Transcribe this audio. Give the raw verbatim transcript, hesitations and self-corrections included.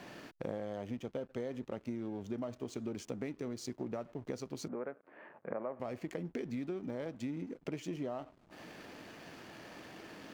É, a gente até pede para que os demais torcedores também tenham esse cuidado, porque essa torcedora ela vai ficar impedida, né, de prestigiar